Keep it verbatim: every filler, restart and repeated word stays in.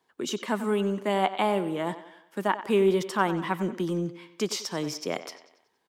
which are covering their area for that period of time haven't been digitised yet.